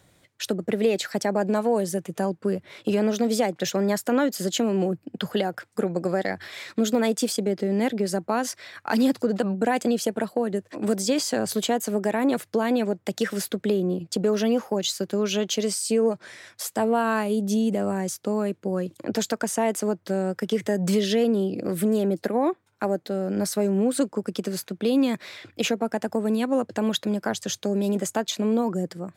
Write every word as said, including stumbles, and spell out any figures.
чтобы привлечь хотя бы одного из этой толпы. Ее нужно взять, потому что он не остановится. Зачем ему тухляк, грубо говоря? Нужно найти в себе эту энергию, запас. А неоткуда брать, они все проходят. Вот здесь случается выгорание в плане вот таких выступлений. Тебе уже не хочется, ты уже через силу вставай, иди, давай, стой, пой. То, что касается вот каких-то движений вне метро, а вот на свою музыку, какие-то выступления, еще пока такого не было, потому что мне кажется, что у меня недостаточно много этого.